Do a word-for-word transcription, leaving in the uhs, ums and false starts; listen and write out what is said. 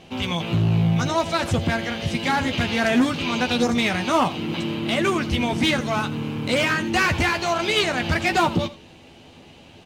Ma non lo faccio per gratificarvi, per dire è l'ultimo, andate a dormire. No, è l'ultimo, virgola, e andate a dormire, perché dopo